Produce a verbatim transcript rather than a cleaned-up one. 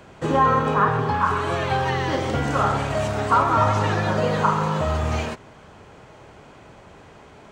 将答题卡、自习册、草稿等列好。